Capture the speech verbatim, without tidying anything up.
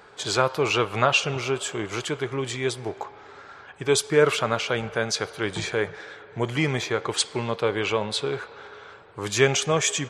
czy za to, że w naszym życiu i w życiu tych ludzi jest Bóg. I to jest pierwsza nasza intencja, w której dzisiaj modlimy się jako wspólnota wierzących, wdzięczności